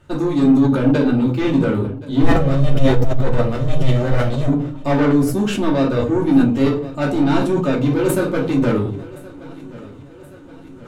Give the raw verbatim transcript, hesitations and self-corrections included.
ಅದು ಎಂದು ಗಂಡನನ್ನು ಕೇಳಿದಳು. ಏಳು ಮಲ್ಲಿಗೆಯ ತೂಕದ ಮಲ್ಲಿಗೆಯ ರಾಣಿಯು ಅವಳು ಸೂಕ್ಷ್ಮವಾದ ಹೂವಿನಂತೆ ಅತಿ ನಾಜೂಕಾಗಿ ಬೆಳೆಸಲ್ಪಟ್ಟಿದ್ದಳು.